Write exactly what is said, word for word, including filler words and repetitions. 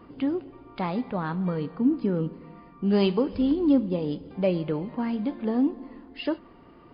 trước trải tọa mời cúng dường. Người bố thí như vậy đầy đủ oai đức lớn, rất